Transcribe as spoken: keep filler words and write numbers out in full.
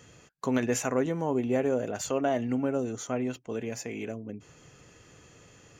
Con el desarrollo inmobiliario de la zona el número de usuarios podría seguir aumentando.